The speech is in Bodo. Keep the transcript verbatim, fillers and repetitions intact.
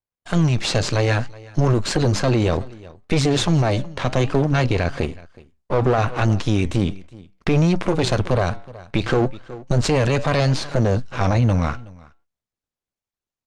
आंनि फिसाज्लाया मुलुगसोलोंसालियाव बिजिरसंनाय थाथायखौ नागिराखै अब्ला आं गियोदि बिनि प्रफेसारफोरा बिखौ मोनसे रेफारेन्स होनो हानाय नङा।